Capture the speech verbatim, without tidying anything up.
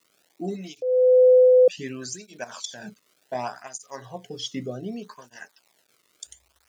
او می پیروزی میبخشد و از آنها پشتیبانی میکند.